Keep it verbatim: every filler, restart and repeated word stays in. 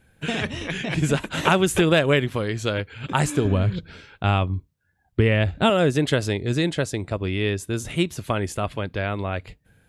Because I, I was still there waiting for you, so I still worked. Um, but yeah, I don't know. It was interesting. It was an interesting couple of years. There's heaps of funny stuff went down. Like